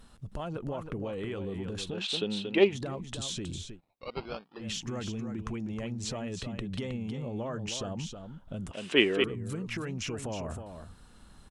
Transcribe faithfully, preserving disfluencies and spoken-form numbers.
The pilot walked away a little distance and gazed out to sea, struggling between the anxiety to gain a large sum and the fear of venturing so far.